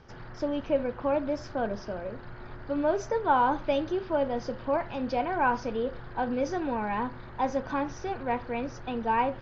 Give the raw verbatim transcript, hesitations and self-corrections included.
so we could record this photo story. But most of all, thank you for the support and generosity of Miz Amora as a constant reference and guide